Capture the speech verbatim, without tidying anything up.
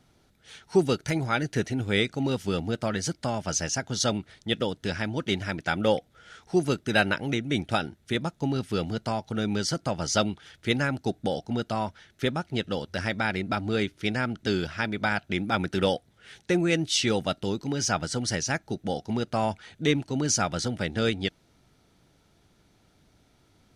Khu vực Thanh Hóa đến Thừa Thiên Huế có mưa vừa, mưa to đến rất to và rải rác có dông, nhiệt độ từ hai mươi mốt đến hai mươi tám độ. Khu vực từ Đà Nẵng đến Bình Thuận, phía Bắc có mưa vừa, mưa to, có nơi mưa rất to và dông, phía Nam cục bộ có mưa to, phía Bắc nhiệt độ từ hai mươi ba đến ba mươi, phía Nam từ hai mươi ba đến ba mươi tư độ. Tây Nguyên chiều và tối có mưa rào và dông rải rác, cục bộ có mưa to, đêm có mưa rào và dông vài nơi, nhiệt